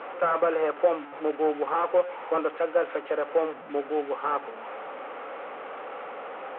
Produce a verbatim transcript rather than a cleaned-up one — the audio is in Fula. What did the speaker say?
tabal he pom mo googu haako wonɗo caggal feccere pom mo googu haako